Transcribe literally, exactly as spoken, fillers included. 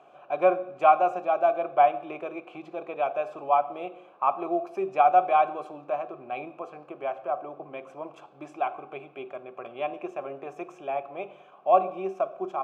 अगर ज़्यादा से ज़्यादा अगर बैंक लेकर के खींच करके जाता है, शुरुआत में आप लोगों से ज़्यादा ब्याज वसूलता है, तो नौ परसेंट के ब्याज पे आप लोगों को मैक्सिमम छब्बीस लाख रुपए ही पे करने पड़ेंगे, यानी कि छिहत्तर लाख में। और ये सब कुछ